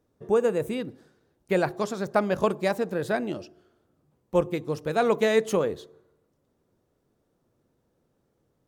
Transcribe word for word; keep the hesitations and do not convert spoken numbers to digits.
puede decir que las cosas están mejor que hace tres años, porque Cospedal lo que ha hecho es